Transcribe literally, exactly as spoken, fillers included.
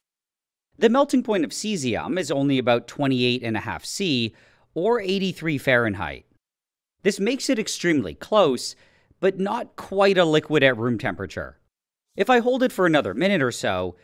The melting point of cesium is only about twenty-eight point five C, or eighty-three Fahrenheit. This makes it extremely close, but not quite a liquid at room temperature. If I hold it for another minute or so,